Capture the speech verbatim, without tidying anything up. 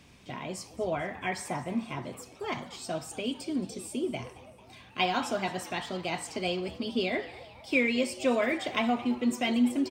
Guys, for our Seven Habits Pledge. So stay tuned to see that. I also have a special guest today with me here, Curious George. I hope you've been spending some time